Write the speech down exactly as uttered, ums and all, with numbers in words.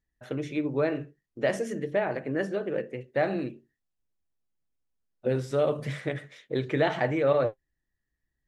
تخلوش يجيب اجوان، ده اساس الدفاع. لكن الناس دلوقتي بقت تهتم. بالظبط. الكلاحه دي اه